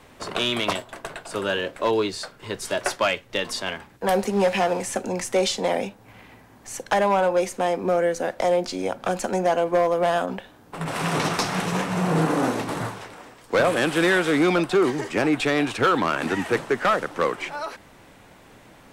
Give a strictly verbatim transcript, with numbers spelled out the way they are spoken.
Just aiming it so that it always hits that spike dead center. And I'm thinking of having something stationary. So I don't want to waste my motors or energy on something that'll roll around. Well, engineers are human too. Jenny changed her mind and picked the cart approach.